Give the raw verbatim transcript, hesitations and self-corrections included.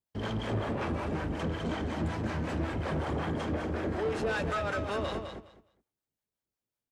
Wish I got a book.